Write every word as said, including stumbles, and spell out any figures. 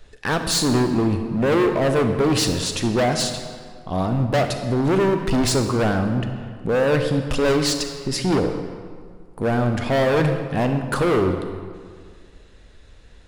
Absolutely no other basis to rest on but the little piece of ground where he placed his heel, ground hard and cold.